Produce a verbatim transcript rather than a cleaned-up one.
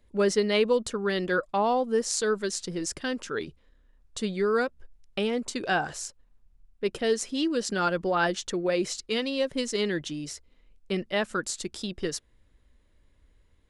was enabled to render all this service to his country, to Europe, and to us, because he was not obliged to waste any of his energies in efforts to keep his